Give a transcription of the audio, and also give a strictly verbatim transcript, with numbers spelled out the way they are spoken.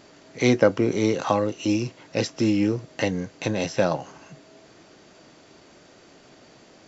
A W A R E, S D U and N S L